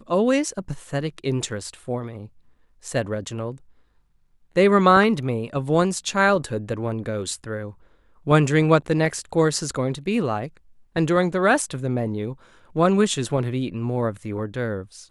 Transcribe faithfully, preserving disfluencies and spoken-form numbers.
"Always a pathetic interest for me," said Reginald. "They remind me of one's childhood that one goes through, wondering what the next course is going to be like, and during the rest of the menu, one wishes one had eaten more of the hors d'oeuvres."